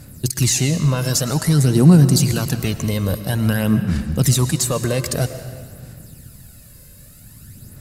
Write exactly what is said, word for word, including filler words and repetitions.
het cliché, maar er zijn ook heel veel jongeren die zich laten beetnemen. En um, dat is ook iets wat blijkt uit